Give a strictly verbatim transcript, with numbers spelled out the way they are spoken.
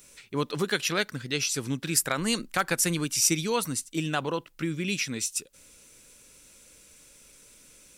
И вот вы, как человек, находящийся внутри страны, как оцениваете серьезность или, наоборот, преувеличенность